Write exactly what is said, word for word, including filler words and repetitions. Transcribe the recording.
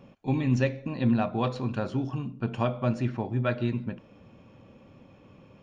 Um Insekten im Labor zu untersuchen, betäubt man sie vorübergehend mit